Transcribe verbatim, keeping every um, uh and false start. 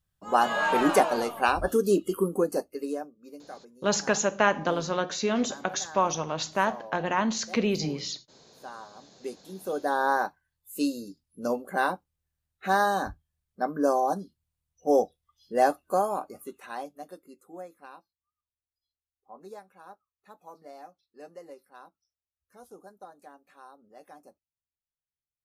ไปรู้จักกันเลยครับวัตถุดิบที่คุณควรจัดเตรียมมีดังต่อไปนี้ L'escassetat de les eleccions exposa l'Estat a grans crisis. สามเบกกิ้งโซดา สี่นมครับห้าน้ำร้อนหกแล้วก็อย่างสุดท้ายนั่นก็คือถ้วยครับพร้อมหรือยังครับถ้าพร้อมแล้วเริ่มได้เลยครับเข้าสู่ขั้นตอนการทำและการจัด